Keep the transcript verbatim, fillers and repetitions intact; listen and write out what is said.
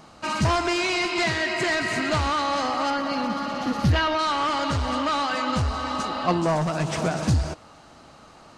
Allahu Ekber.